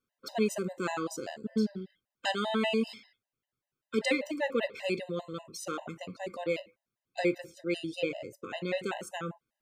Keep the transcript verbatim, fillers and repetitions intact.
twenty-seventh Amendment. Mm-hmm. And I I don't think I got it paid in one lump sum. I think I got it over three years, but I know that is now